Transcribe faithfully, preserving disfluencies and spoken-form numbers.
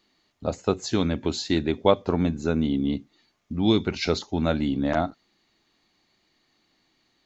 La stazione possiede quattro mezzanini, due per ciascuna linea.